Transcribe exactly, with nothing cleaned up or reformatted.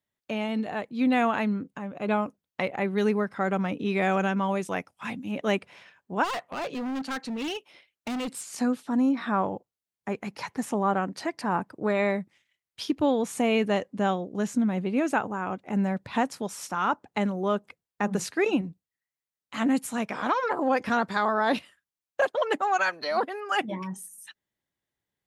And, uh, you know, I'm I I don't I I really work hard on my ego, and I'm always like, "Why me?" Like, "What? What? You wanna talk to me?" And it's so funny how I I get this a lot on TikTok where people will say that they'll listen to my videos out loud, and their pets will stop and look at the Mm. screen. And it's like, I don't know what kind of power I I don't know what I'm doing, like Yes.